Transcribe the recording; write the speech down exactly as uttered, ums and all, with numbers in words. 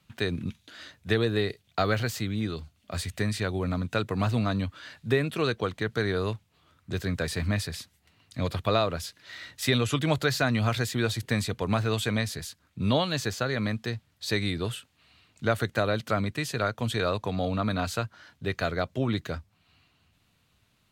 debe de haber recibido asistencia gubernamental por más de un año dentro de cualquier periodo de treinta y seis meses. En otras palabras, si en los últimos tres años has recibido asistencia por más de doce meses, no necesariamente seguidos, le afectará el trámite y será considerado como una amenaza de carga pública.